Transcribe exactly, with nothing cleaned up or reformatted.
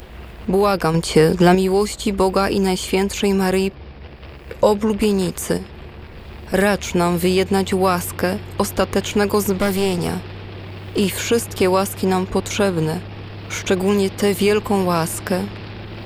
Błagam Cię, dla miłości Boga i Najświętszej Maryi Oblubienicy, racz nam wyjednać łaskę ostatecznego zbawienia i wszystkie łaski nam potrzebne, szczególnie tę wielką łaskę,